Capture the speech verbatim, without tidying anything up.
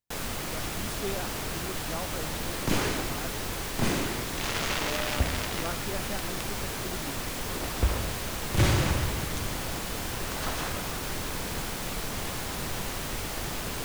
Isso é primordial para a gente nesse trabalho. Eu acho que essa é a grande expectativa do vídeo.